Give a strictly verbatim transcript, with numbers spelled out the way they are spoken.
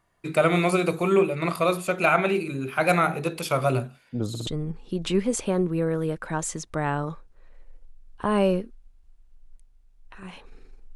الكلام النظري ده كله لان انا خلاص بشكل عملي الحاجه انا قدرت اشغلها. بالظبط. He drew his hand wearily across his brow. I I